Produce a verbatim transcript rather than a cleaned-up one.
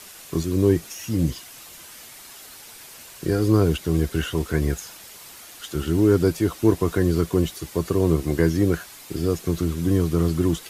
позывной «Синий». Я знаю, что мне пришел конец, что живу я до тех пор, пока не закончатся патроны в магазинах, заткнутых в гнезда разгрузки.